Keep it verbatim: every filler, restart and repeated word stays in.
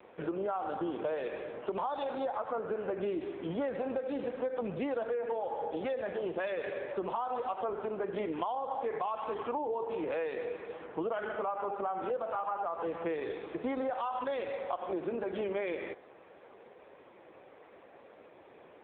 दुनिया नहीं है, तुम्हारे लिए असल जिंदगी ये जिंदगी जिसमें तुम जी रहे हो ये नहीं है, तुम्हारी असल जिंदगी मौत के बाद से शुरू होती है। हुज़ूर अलैहिस्सलातु वस्सलाम ये बताना चाहते थे, इसीलिए आपने अपनी जिंदगी में